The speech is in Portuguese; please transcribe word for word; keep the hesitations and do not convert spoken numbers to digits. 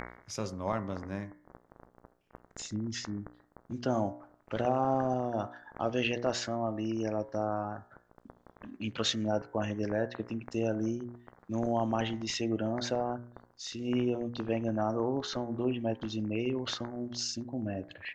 essas normas, né? Sim, sim. Então, para a vegetação ali, ela tá em proximidade com a rede elétrica, tem que ter ali numa margem de segurança, se eu não estiver enganado, ou são dois metros e meio ou são cinco metros.